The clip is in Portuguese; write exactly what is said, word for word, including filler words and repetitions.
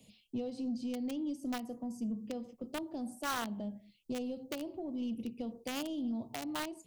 E hoje em dia nem isso mais eu consigo, porque eu fico tão cansada, e aí o tempo livre que eu tenho é mais